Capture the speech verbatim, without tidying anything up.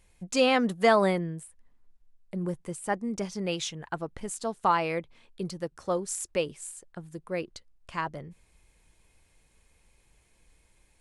Damned villains! And with the sudden detonation of a pistol fired into the close space of the great cabin.